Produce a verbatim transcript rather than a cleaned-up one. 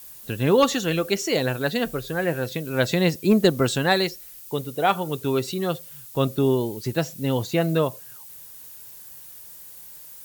los negocios o en lo que sea, en las relaciones personales, relaciones interpersonales, con tu trabajo, con tus vecinos, con tu, si estás negociando